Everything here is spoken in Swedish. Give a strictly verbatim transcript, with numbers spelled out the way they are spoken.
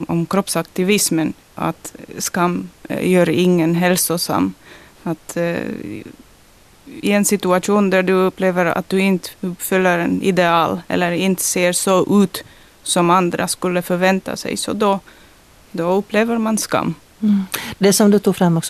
om kroppsaktivismen, att skam gör ingen hälsosam. Att eh, i en situation där du upplever att du inte uppfyller en ideal eller inte ser så ut som andra skulle förvänta sig, så då, då upplever man skam. Mm. Det som du tog fram också